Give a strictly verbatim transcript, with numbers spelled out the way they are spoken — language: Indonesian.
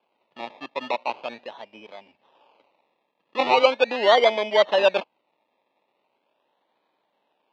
masih pembatasan kehadiran. Nah, yang kedua yang membuat saya ber